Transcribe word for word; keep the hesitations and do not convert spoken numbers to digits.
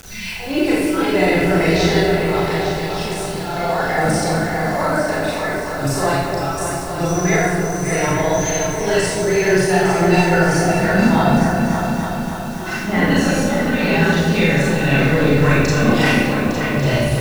And you can find that information at so like the American example lists readers that are members of their club. Yeah, this is pretty much here, you know, really great.